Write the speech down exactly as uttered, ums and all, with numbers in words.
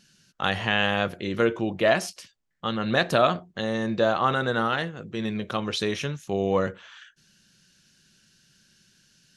I have a very cool guest, Anand Mehta, and uh, Anand and I have been in the conversation for